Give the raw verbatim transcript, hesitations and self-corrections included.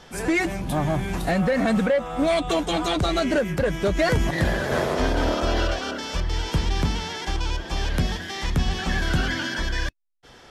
Speed, uh-huh. And then handbrake, drift, drift, okay?